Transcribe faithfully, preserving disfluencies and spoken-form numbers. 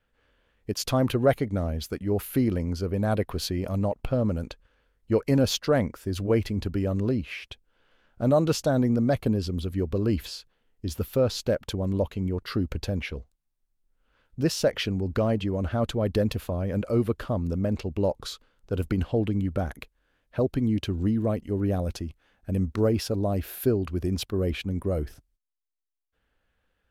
It's time to recognize that your feelings of inadequacy are not permanent. Your inner strength is waiting to be unleashed. And understanding the mechanisms of your beliefs is the first step to unlocking your true potential. This section will guide you on how to identify and overcome the mental blocks that have been holding you back, helping you to rewrite your reality and embrace a life filled with inspiration and growth.